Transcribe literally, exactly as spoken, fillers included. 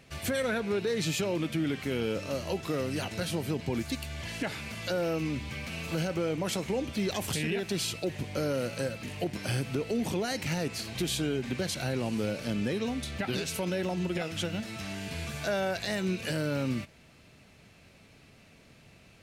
Verder hebben we deze show natuurlijk uh, ook uh, ja, best wel veel politiek. Ja. Um, we hebben Marcel Klomp die afgestudeerd ja. is op, uh, uh, op de ongelijkheid tussen de Besseilanden en Nederland. Ja. De rest van Nederland moet ik eigenlijk zeggen. Uh, en... Uh,